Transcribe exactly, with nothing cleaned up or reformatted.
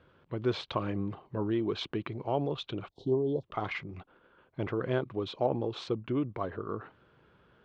By this time Marie was speaking almost in a fury of passion, and her aunt was almost subdued by her.